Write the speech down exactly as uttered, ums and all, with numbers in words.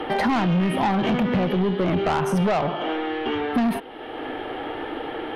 time move on and compare the woodburn brass as well. Now,